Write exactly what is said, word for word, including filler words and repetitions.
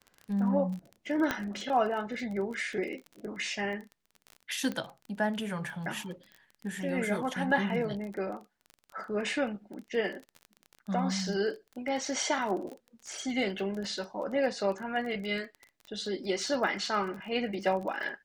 然后真的很漂亮，就是有水有山。是的，一般这种城市就是有水有山。对，然后他们还有那个和顺古镇，当时应该是下午七点钟的时候，那个时候他们那边就是也是晚上黑的比较晚，